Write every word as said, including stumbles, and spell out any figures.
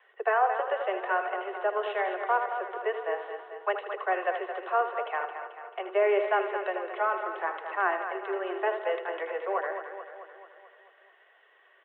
The balance of this income and his double share in the profits of the business went to the credit of his deposit account, and various sums have been withdrawn from time to time and duly invested under his order.